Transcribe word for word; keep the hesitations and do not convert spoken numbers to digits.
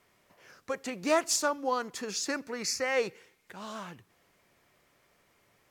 But to get someone to simply say, God,